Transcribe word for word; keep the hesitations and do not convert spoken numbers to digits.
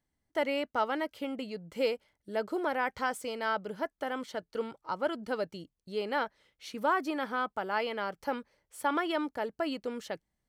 उत्तरे पवनखिण्ड् युद्धे लघुमराठासेना बृहत्तरं शत्रुम् अवरुद्धवती, येन शिवाजिनः पलायनार्थं समयं कल्पयितुं शक्तः।